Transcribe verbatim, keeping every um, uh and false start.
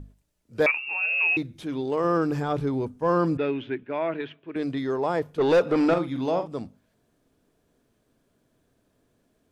that you need to learn how to affirm those that God has put into your life, to let them know you love them.